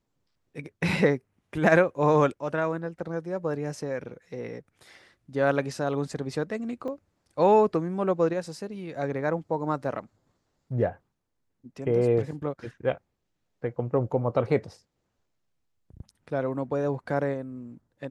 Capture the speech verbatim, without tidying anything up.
Claro, o otra buena alternativa podría ser eh, llevarla quizás a algún servicio técnico, o tú mismo lo podrías hacer y agregar un poco más de RAM. Ya, ¿Entiendes? que Por es, ejemplo, es- ya, te compro un como tarjetas. claro, uno puede buscar en,